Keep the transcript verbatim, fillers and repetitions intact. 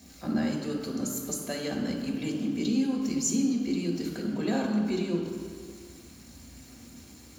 Она идет у нас постоянно и в летний период, и в зимний период, и в каникулярный период.